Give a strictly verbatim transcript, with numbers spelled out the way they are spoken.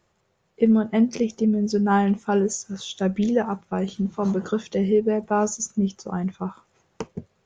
Im unendlich-dimensionalen Fall ist das stabile Abweichen vom Begriff der Hilbert-Basis nicht so einfach.